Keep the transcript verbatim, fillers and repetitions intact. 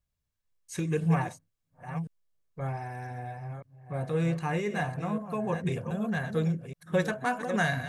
sự linh hoạt đó. và và tôi thấy là nó có một điểm nữa là tôi hơi thắc mắc đó là